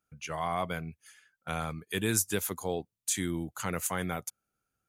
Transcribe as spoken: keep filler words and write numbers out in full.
job. And um, it is difficult to kind of find that